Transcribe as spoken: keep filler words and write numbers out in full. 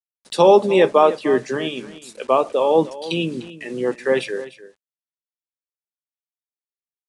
told me about your dreams, about the old king and your treasure.